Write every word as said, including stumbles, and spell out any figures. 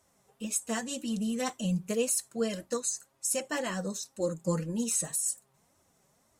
Está dividida en tres puertos separados por cornisas.